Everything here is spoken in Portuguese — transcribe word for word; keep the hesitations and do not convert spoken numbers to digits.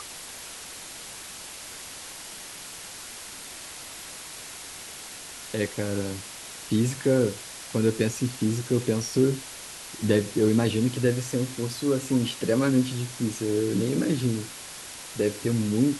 É, cara, física, quando eu penso em física, eu penso, deve, eu imagino que deve ser um curso, assim, extremamente difícil. Eu nem imagino. Deve ter muito